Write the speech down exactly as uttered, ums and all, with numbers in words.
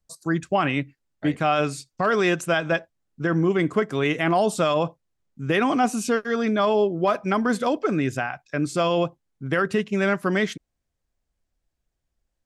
three twenty right. because partly it's that that they're moving quickly, and also they don't necessarily know what numbers to open these at. And so they're taking that information